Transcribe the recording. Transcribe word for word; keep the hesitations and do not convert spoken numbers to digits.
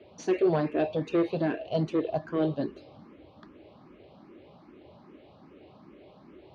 second wife after Tyrfid entered a convent.